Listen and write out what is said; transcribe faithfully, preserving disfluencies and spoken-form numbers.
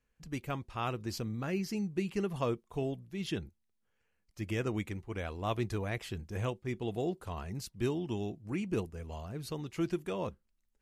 to become part of this amazing beacon of hope called Vision. Together we can put our love into action to help people of all kinds build or rebuild their lives on the truth of God.